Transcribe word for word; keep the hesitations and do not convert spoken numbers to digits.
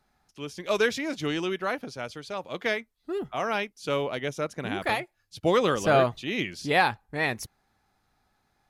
listening. Oh, there she is. Julia Louis-Dreyfus as herself. Okay. Hmm. All right. So I guess that's going to happen. Okay. Spoiler alert. So, Jeez. Yeah, man.